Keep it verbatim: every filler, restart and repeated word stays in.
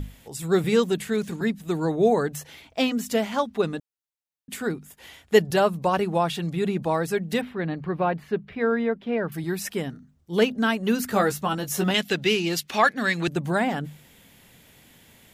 Reveal the Truth, Reap the Rewards aims to help women truth. The Dove body wash and beauty bars are different and provide superior care for your skin. Late night news correspondent Samantha Bee is partnering with the brand